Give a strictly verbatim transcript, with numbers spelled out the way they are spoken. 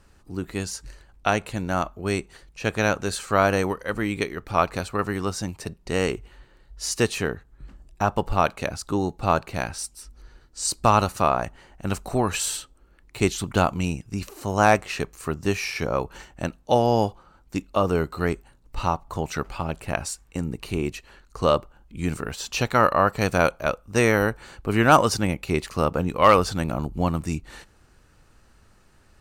Lucas. I cannot wait. Check it out this Friday, wherever you get your podcast, wherever you're listening today. Stitcher, Apple Podcasts, Google Podcasts, Spotify, and of course, cage club dot me, the flagship for this show and all the other great pop culture podcasts in the Cage Club universe. Check our archive out out there. But if you're not listening at Cage Club and you are listening on one of the